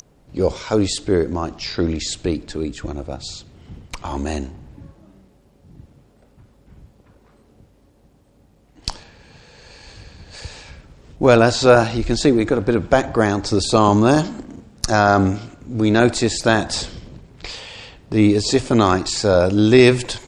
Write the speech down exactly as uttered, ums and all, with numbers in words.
your Holy Spirit might truly speak to each one of us. Amen. Well, as uh, you can see, we've got a bit of background to the psalm there. Um, we notice that the Ziphonites uh, lived